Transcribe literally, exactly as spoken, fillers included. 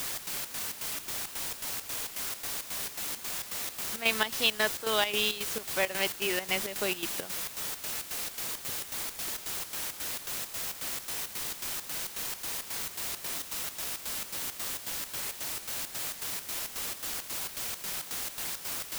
Me imagino tú ahí súper metido en ese jueguito.